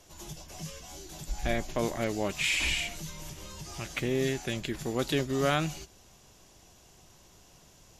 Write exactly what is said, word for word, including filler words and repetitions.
Apple iWatch. Okay, thank you for watching everyone.